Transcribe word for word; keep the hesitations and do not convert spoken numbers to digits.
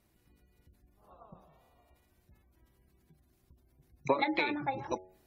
Ilan taon na kayo?